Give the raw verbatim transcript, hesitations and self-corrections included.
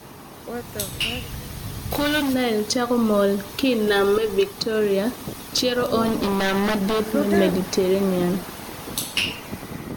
What the fuck? Colonel Chacomol ki nam me Victoria chiro on inam madit me Mediterranean.